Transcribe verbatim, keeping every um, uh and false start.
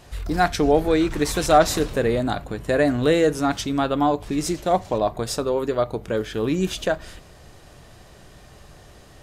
Inače u ovoj igri sve zavisi od terena, ako je teren led, znači ima da malo klizite okolo, ako je sad ovdje ovako previše lišća,